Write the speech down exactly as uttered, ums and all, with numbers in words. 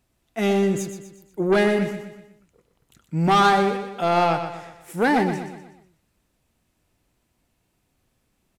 And when my uh, friend